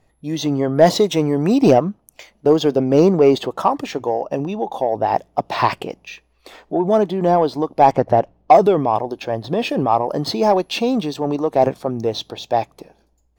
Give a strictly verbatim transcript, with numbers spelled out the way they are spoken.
using your message and your medium. Those are the main ways to accomplish a goal, and we will call that a package. What we want to do now is look back at that other model, the transmission model, and see how it changes when we look at it from this perspective.